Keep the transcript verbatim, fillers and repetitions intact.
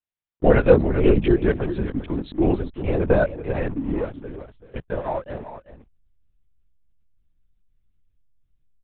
one of the major differences between schools in Canada and the U S